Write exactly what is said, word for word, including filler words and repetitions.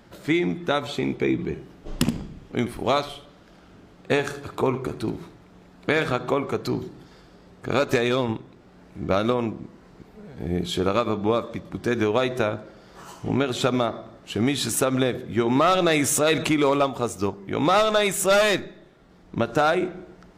פים תשפ"ב. במפורש, איך הכל כתוב. איך הכל כתוב. קראתי היום בעלון של הרב אבואב, פטפוטי דאורייתא, הוא אומר שמה, שמי ששם לב, יאמר נא ישראל כי לעולם חסדו. יאמר נא ישראל. מתי?